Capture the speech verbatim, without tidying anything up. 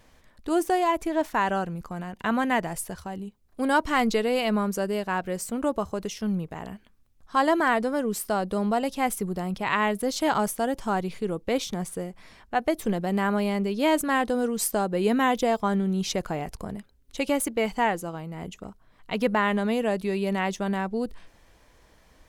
دزدای عتیقه فرار میکنن اما نه دست خالی. اونا پنجره امامزاده قبرستون رو با خودشون میبرن. حالا مردم روستا دنبال کسی بودن که ارزش آثار تاریخی رو بشناسه و بتونه به نمایندگی از مردم روستا به یه مرجع قانونی شکایت کنه. چه کسی بهتر از آقای نجوا؟ اگه برنامه رادیویی نجوا نبود،